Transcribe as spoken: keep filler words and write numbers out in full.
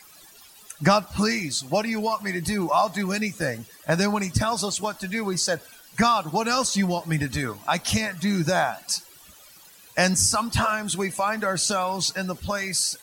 God, please, what do you want me to do? I'll do anything. And then when he tells us what to do, we said, God, what else do you want me to do? I can't do that. And sometimes we find ourselves in the place